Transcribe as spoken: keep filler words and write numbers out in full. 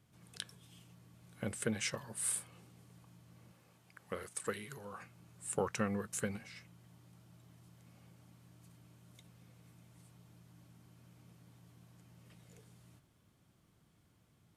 and finish off with a three or four turn whip finish.